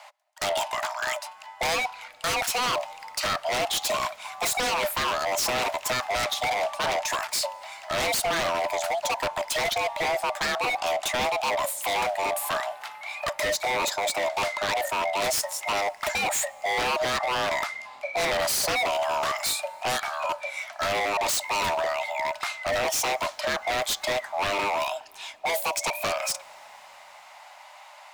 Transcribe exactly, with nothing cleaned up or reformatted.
Top Notch ten. This name you found on the side of the Top Notch ten plow trucks. I'm smiling because we took a potentially painful problem and turned it into feel-good fun. The customer was hosting a big party for guests and poof, no hot water. And it was Sunday, no less. Uh-oh, I know the spell when I hear it, and I sent the Top Notch tech right away. We fixed it fast.